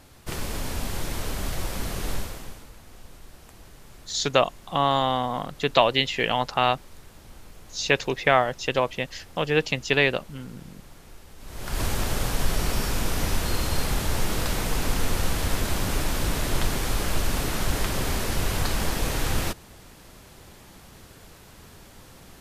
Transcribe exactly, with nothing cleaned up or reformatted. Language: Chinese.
是的，啊、就导进去，然后它切图片儿、切照片，那我觉得挺鸡肋的。嗯，